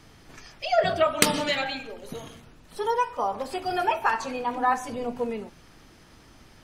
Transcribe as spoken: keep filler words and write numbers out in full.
Io lo trovo un uomo meraviglioso. Sono d'accordo, secondo me è facile innamorarsi di uno come lui.